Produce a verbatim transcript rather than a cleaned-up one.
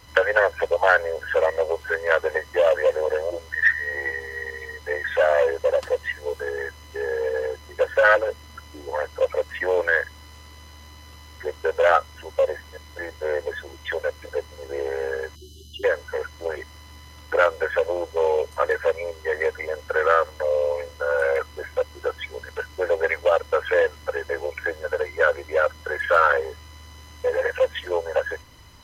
Da Finanza domani saranno consegnate le chiavi alle ore undici dei S A E dalla frazione di, di Casale, un'altra frazione che vedrà su parecchie imprese le soluzioni applicative di efficienza, per cui grande saluto alle famiglie che rientreranno in eh, queste abitazioni. Per quello che riguarda sempre le consegne delle chiavi di altre S A E e delle frazioni, la settimana